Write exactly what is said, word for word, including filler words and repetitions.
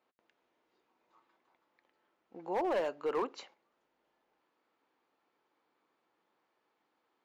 голая грудь